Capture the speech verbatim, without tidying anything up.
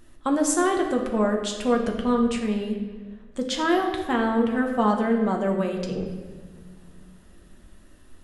On the side of the porch toward the plum tree, the child found her father and mother waiting.